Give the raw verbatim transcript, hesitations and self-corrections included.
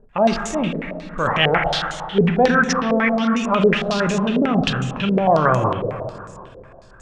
I think, perhaps, we'd better try on the other side of the mountain tomorrow.